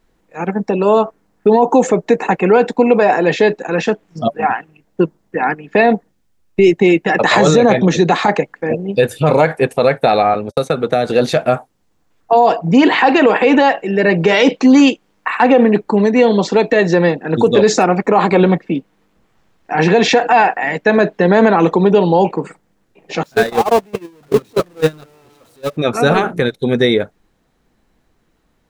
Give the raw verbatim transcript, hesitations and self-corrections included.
عارف انت اللي هو في موقف فبتضحك، الوقت كله بقى قلاشات قلاشات آه. يعني طب يعني فاهم، ت- ت- ت- طب اقول لك تحزنك مش انت، تضحكك، فاهمني. اتفرجت اتفرجت على المسلسل بتاع اشغال شقه؟ اه دي الحاجه الوحيده اللي رجعت لي حاجه من الكوميديا المصريه بتاعت زمان. انا كنت بالظبط. لسه على فكره راح اكلمك فيه. اشغال شقه اعتمد تماما على كوميديا المواقف. شخصيه ايوه، عربي والدكتور. والشخصيه نف- الشخصيات لا لا نفسها لا. كانت كوميديه.